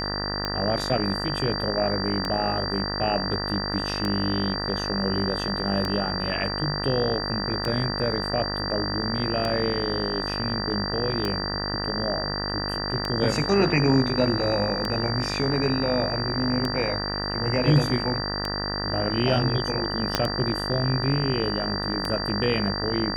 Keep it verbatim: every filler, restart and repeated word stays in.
A Varsavia è difficile trovare dei bar, dei pub tipici che sono lì da centinaia di anni, è tutto completamente rifatto dal duemilacinque in poi, è tutto nuovo, tutto, tutto Ma verde. secondo te è dovuto dal- dall'adesione del- all'Unione Europea, che magari ha Sì, dato i sì. fondi Da lì hanno al... ricevuto un sacco di fondi e li hanno utilizzati bene, poi